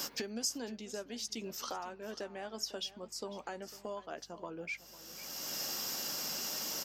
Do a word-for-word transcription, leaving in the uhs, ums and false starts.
Wir müssen in dieser wichtigen Frage der Meeresverschmutzung eine Vorreiterrolle spielen.